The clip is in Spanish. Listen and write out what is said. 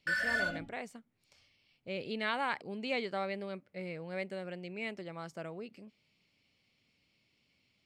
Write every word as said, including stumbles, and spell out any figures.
es una empresa. Eh, y nada, un día yo estaba viendo un, eh, un evento de emprendimiento llamado Startup Weekend.